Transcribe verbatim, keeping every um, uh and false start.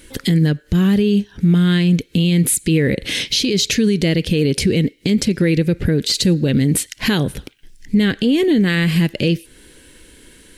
in the body, mind, and spirit. She is truly dedicated to an integrative approach to women's health. Now, Ann and I have a